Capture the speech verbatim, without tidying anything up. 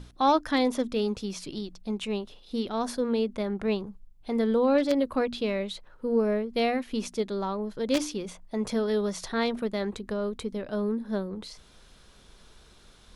All kinds of dainties to eat and drink he also made them bring, and the lords and the courtiers who were there feasted along with Odysseus until it was time for them to go to their own homes.